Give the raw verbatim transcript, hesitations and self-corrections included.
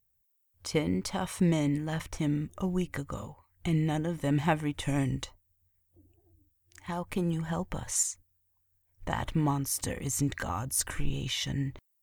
Ten tough men left him a week ago, and none of them have returned. How can you help us? That monster isn't God's creation.